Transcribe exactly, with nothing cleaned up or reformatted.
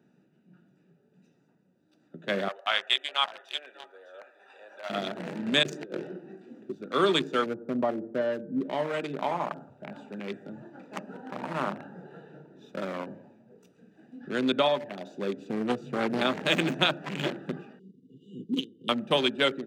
Okay, I, I gave you an opportunity there, and uh, you missed it. Because the early service, somebody said, you already are, Pastor Nathan. Ah. So, you're in the doghouse late service right now. And, uh, I'm totally joking.